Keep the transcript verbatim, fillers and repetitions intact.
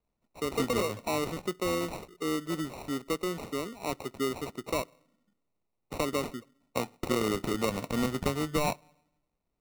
Centro, a veces te puedes eh, dirigir tu atención a que quieres escuchar. Salga así. Ok, ok, bueno, en este caso ya